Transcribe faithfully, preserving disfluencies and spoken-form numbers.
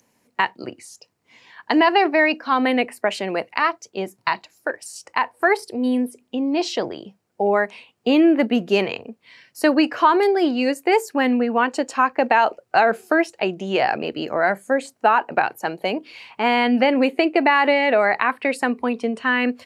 at least. Another very common expression with at is at first. At first means initially or in the beginning. So we commonly use this when we want to talk about our first idea maybe, or our first thought about something, and then we think about it, or after some point in time,